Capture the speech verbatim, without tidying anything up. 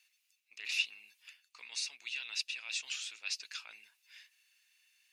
Delphine, comment sans bouillir l'inspiration sous ce vaste crâne ?